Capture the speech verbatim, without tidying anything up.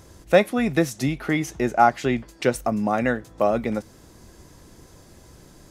Thankfully, this decrease is actually just a minor bug in the